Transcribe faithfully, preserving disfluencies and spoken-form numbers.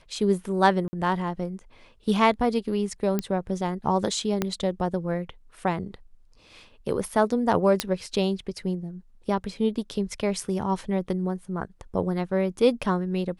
She was eleven when that happened. He had by degrees grown to represent all that she understood by the word friend. It was seldom that words were exchanged between them. The opportunity came scarcely oftener than once a month, but whenever it did come, it made a